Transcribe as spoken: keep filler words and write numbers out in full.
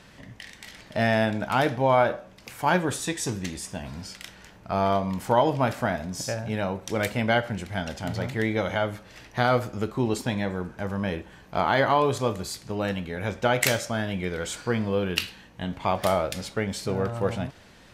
And I bought five or six of these things um, for all of my friends. Yeah. You know, when I came back from Japan that time, it's mm-hmm. like, here you go, have have the coolest thing ever ever made. Uh, I always love this the landing gear. It has die-cast landing gear that are spring-loaded and pop out, and the springs still work, oh. fortunately.